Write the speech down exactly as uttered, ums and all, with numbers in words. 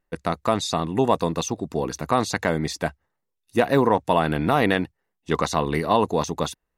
että kanssaan luvatonta sukupuolista kanssakäymistä, ja eurooppalainen nainen, joka sallii alkuasukas